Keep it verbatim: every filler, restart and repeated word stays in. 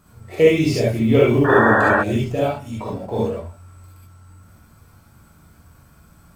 Heidi se afilió al grupo como tecladista y como coro.